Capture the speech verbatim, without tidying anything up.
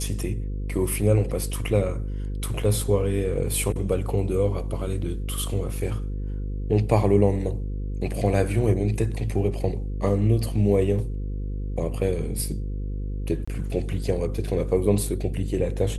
cité, qu'au final on passe toute la, toute la soirée euh, sur le balcon dehors à parler de tout ce qu'on va faire. On part le lendemain, on prend l'avion et même peut-être qu'on pourrait prendre un autre moyen. Bon, après, euh, c'est peut-être plus compliqué, on va peut-être qu'on n'a pas besoin de se compliquer la tâche